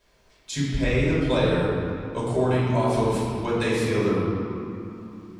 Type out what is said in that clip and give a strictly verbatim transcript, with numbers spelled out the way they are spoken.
To pay the player according off of what they feel they're